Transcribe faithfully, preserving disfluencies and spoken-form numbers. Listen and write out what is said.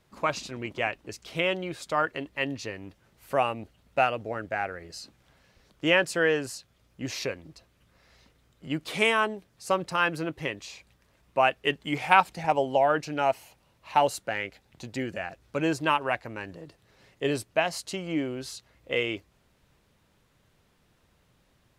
question we get is, can you start an engine from Battle-Born batteries? The answer is, you shouldn't. You can sometimes in a pinch, but it, you have to have a large enough house bank to do that, but it is not recommended. It is best to use a